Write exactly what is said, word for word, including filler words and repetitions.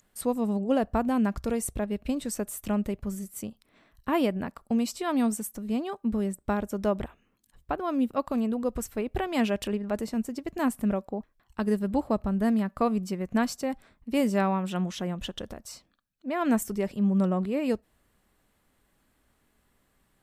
Słowo w ogóle pada na którejś z prawie pięciuset stron tej pozycji. A jednak umieściłam ją w zestawieniu, bo jest bardzo dobra. Wpadła mi w oko niedługo po swojej premierze, czyli w dwa tysiące dziewiętnastym roku, a gdy wybuchła pandemia kowid dziewiętnaście, wiedziałam, że muszę ją przeczytać. Miałam na studiach immunologię i od